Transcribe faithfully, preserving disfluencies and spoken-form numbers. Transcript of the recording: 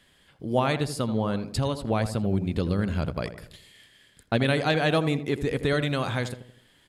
Why does someone, tell us why someone would need to learn how to bike? I mean, I, I, I don't mean if they, if they already know how to,